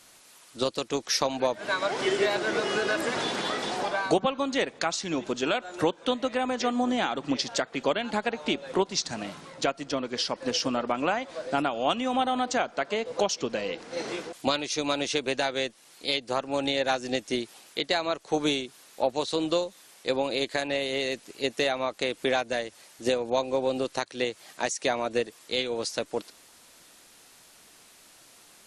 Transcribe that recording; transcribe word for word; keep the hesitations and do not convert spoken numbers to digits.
যতটুকু সম্ভব। গোপালগঞ্জের কাশিনী উপজেলার প্রত্যন্ত গ্রামে জন্ম নিয়ে আরুক মুন্সির চাকরি করেন ঢাকার একটি প্রতিষ্ঠানে। জাতির জনকের স্বপ্নের সোনার বাংলায় নানা অনিয়ম আর অনাচার তাকে কষ্ট দেয়। মানুষে মানুষে ভেদাভেদ, এই ধর্ম নিয়ে রাজনীতি, এটা আমার খুবই অপছন্দ এবং এখানে এতে আমাকে পীড়া দেয় যে বঙ্গবন্ধু থাকলে আজকে আমাদের এই অবস্থায় পড়তে